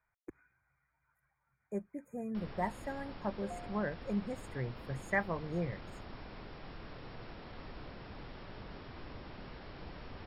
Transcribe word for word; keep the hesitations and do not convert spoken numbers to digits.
It became the best-selling published work in history for several years.